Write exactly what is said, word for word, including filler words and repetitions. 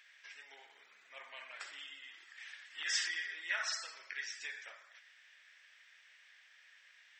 к нему нормально. И если я стану президентом,